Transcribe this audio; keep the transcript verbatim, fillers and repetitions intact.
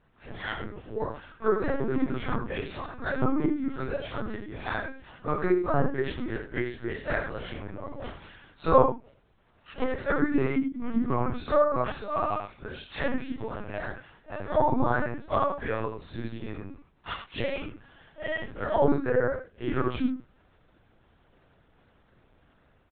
and before, or maybe use some baseline, right? Let me use that something you had. Okay, but basically a base base act like human normal. So, and every day when you go to Starbucks, uh, there's ten people in there, and they're all lined up, Bill, Susie, and Jane, and they're all there at eight oh two.